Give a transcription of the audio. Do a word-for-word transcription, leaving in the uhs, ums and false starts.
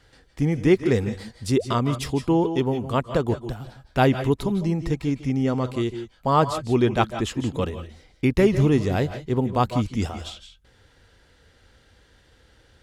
তিনি দেখলেন যে আমি ছোট এবং গাঁট্টাগোট্টা, তাই প্রথম দিন থেকেই তিনি আমাকে পাজ বলে ডাকতে শুরু করেন। এটাই ধরে যায় এবং বাকি ইতিহাস।